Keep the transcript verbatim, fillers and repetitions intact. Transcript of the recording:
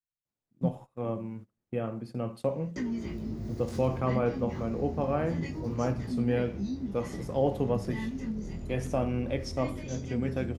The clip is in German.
noch ähm, ja, ein bisschen am Zocken. Und davor kam halt noch mein Opa rein und meinte zu mir, dass das Auto, was ich gestern extra vierhundert Kilometer gefahren